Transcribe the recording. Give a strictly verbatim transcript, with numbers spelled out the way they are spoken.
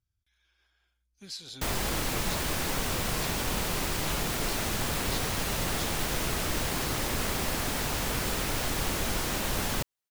This is an